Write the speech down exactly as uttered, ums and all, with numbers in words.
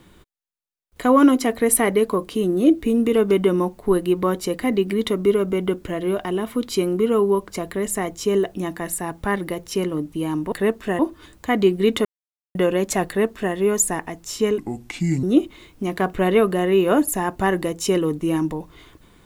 Kawuono chakre saa adek okinyi piny biro bedo mokue gi boche ka digri to biro bedo prariyo alafu chieng' biro wuok chakre saa achiel nyaka saa apar gachiel odhiambo ka digri to medore chakre prariyo saa achiel okinyi nyaka prariyo gariyo saa apar gachiel odhiambo.